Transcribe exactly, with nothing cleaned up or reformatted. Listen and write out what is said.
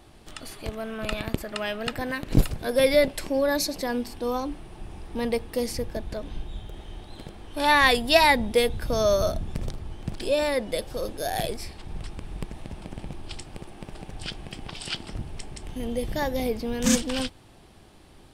उसके बाद मैं यहाँ सर्वाइवल करना। अगर ये थोड़ा सा चांस दो आप, मैं देख कैसे करता हूँ। यार ये देखो, ये देखो गाइज, देखा गाइज मैंने इतना